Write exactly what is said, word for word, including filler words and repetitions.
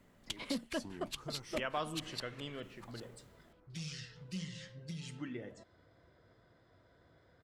Хорошо. Я базучик, огнеметчик, блядь. Дыш, дыш, дыш, блядь.